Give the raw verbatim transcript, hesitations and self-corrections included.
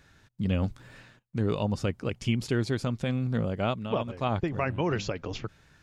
you know, they're almost like like Teamsters or something. They're like, oh, I'm not well, on the they, clock. They ride motorcycles for